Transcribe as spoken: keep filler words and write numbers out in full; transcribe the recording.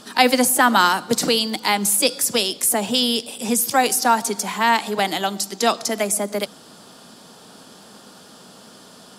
Over the summer, between um, six weeks, so he his throat started to hurt. He went along to the doctor. They said that it